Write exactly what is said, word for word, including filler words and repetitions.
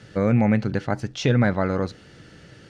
în momentul de față cel mai valoros